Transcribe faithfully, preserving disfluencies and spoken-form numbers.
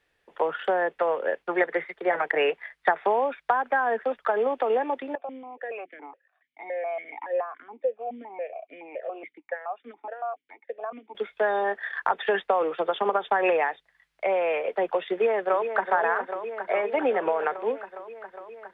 όπως το, το βλέπετε εσείς, κυρία Μακρύ. Σαφώς πάντα εχθρός του καλού το λέμε ότι είναι τον καλύτερο. Ε, αλλά αν το δούμε ε, ολιστικά, όσον αφορά, ξεκινάμε από τους, ε, από τους εστόλους, από τα σώματα ασφαλείας. Ε, τα είκοσι δύο ευρώ καθαρά ε, δεν είναι μόνα τους.